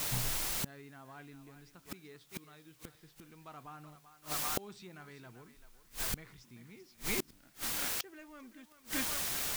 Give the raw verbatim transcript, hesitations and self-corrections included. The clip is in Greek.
Δηλαδή να βάλει λίγο τις τακτικές του, να δει τους παίχτες του λίγο παραπάνω, όσοι είναι available μέχρι στιγμής. Και βλέπουμε ποιος